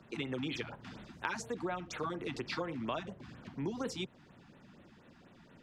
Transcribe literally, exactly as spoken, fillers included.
in Indonesia. As the ground turned into churning mud, mullahs